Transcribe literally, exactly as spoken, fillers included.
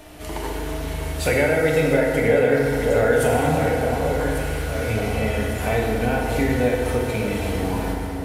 So I got everything back together, guitars on, and I do not hear that clicking anymore.